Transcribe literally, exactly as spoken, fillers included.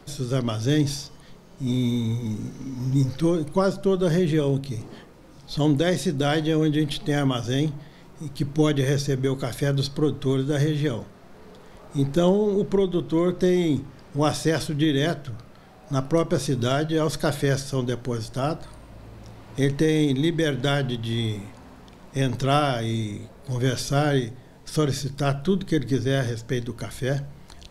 Esses armazéns em, em to, quase toda a região aqui. São dez cidades onde a gente tem armazém e que pode receber o café dos produtores da região. Então, o produtor tem o acesso direto na própria cidade aos cafés que são depositados. Ele tem liberdade de entrar e conversar e solicitar tudo que ele quiser a respeito do café.